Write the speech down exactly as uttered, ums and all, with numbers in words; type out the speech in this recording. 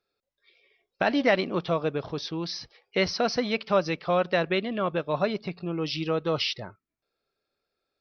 ولی در این اتاق به خصوص احساس یک تازه کار در بین نابغه‌های تکنولوژی را داشتم.